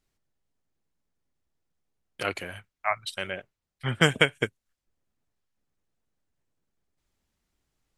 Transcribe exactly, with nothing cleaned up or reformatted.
Okay, I understand that.